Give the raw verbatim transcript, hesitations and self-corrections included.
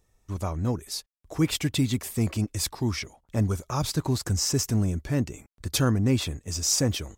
without notice. Quick strategic thinking is crucial, and with obstacles consistently impending, determination is essential